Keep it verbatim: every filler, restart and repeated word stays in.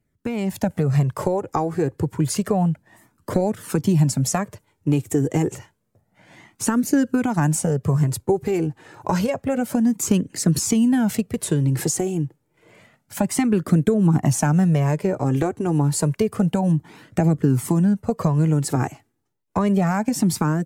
Bagefter blev han kort afhørt på politigården. Kort, fordi han som sagt nægtede alt. Samtidig blev der renset på hans bopæl, og her blev der fundet ting, som senere fik betydning for sagen. For eksempel kondomer af samme mærke og lotnummer som det kondom, der var blevet fundet på Kongelundsvej. Og en jakke, som svarede